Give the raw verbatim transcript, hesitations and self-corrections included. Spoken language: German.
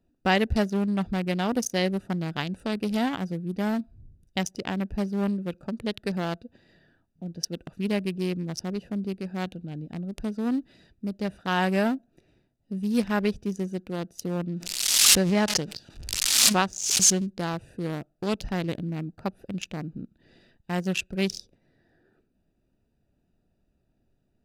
Beide Personen nochmal genau dasselbe von der Reihenfolge her. Also wieder erst die eine Person wird komplett gehört und es wird auch wiedergegeben, was habe ich von dir gehört, und dann die andere Person mit der Frage, wie habe ich diese Situation bewertet? Was sind da für Urteile in meinem Kopf entstanden? Also sprich,